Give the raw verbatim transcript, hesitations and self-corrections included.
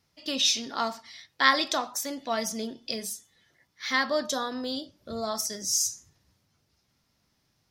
Classification of palytoxin poisoning is rhabdomyolysis.